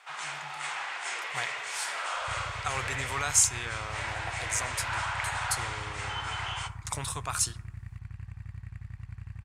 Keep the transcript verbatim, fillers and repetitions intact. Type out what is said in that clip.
Ouais. Alors le bénévolat, c'est euh, exempt de toute euh, contrepartie.